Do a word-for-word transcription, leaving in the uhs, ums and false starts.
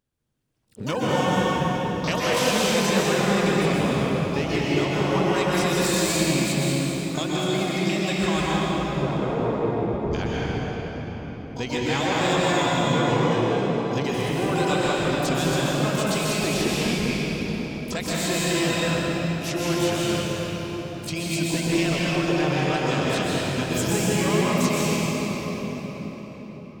Nope. L S U has everything. They get number one rankings in the series, undefeated in the conference. They get Alabama. They get Florida a couple of times. Texas A and M, Georgia, teams that they can't afford to have letdowns. This is a young team.